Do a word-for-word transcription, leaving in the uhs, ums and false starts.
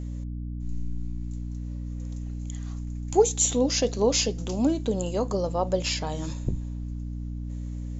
пусть слушать лошадь думает у нее голова большая